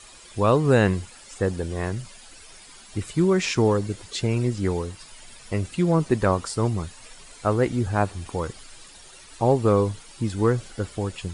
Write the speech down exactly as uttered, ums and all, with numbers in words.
"Well then," said the man, "if you are sure that the chain is yours, and if you want the dog so much, I'll let you have him for it, although he's worth a fortune."